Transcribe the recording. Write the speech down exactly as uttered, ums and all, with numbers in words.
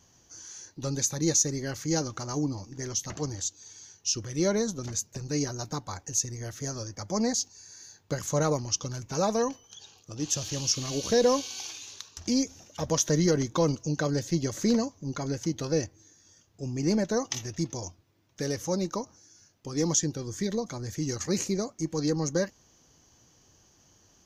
donde estaría serigrafiado cada uno de los tapones superiores, donde tendría la tapa el serigrafiado de tapones. Perforábamos con el taladro, lo dicho, hacíamos un agujero y a posteriori con un cablecillo fino, un cablecito de un milímetro de tipo telefónico, podíamos introducirlo, cablecillo rígido, y podíamos ver